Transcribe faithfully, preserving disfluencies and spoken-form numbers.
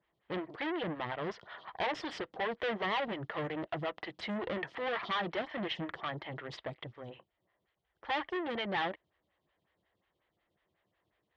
And premium models also support the live encoding of up to two and four high-definition content, respectively. Clocking in and out